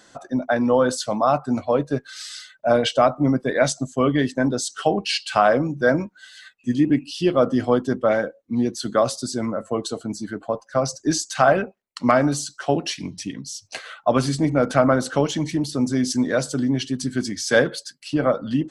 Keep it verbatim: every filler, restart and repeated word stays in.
in ein neues Format, denn heute äh, starten wir mit der ersten Folge. Ich nenne das Coach Time, denn die liebe Kira, die heute bei mir zu Gast ist im Erfolgsoffensive Podcast, ist Teil meines Coaching-Teams. Aber sie ist nicht nur Teil meines Coaching-Teams, sondern sie ist in erster Linie, steht sie für sich selbst. Kira liebt